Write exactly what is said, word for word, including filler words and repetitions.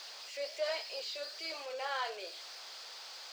mfite inshuti munani